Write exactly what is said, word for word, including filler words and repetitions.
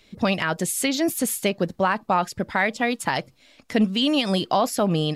point out decisions to stick with black box proprietary tech conveniently also mean